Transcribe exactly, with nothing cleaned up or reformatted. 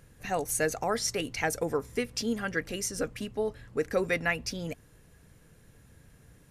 Health says our state has over fifteen hundred cases of people with COVID nineteen.